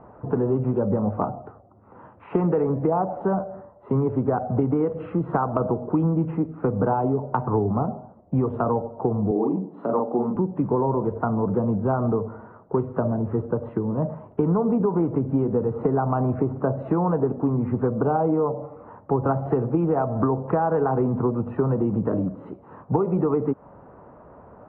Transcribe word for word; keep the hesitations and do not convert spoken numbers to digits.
tutte le leggi che abbiamo fatto. Scendere in piazza significa vederci sabato quindici febbraio a Roma. Io sarò con voi, sarò con tutti coloro che stanno organizzando questa manifestazione e non vi dovete chiedere se la manifestazione del quindici febbraio potrà servire a bloccare la reintroduzione dei vitalizi. Voi vi dovete